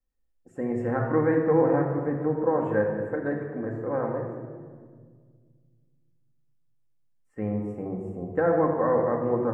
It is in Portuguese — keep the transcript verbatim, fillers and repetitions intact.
Sim, você reaproveitou, reaproveitou o projeto, né? Foi daí que começou realmente? Sim, sim, sim. Tem alguma, alguma outra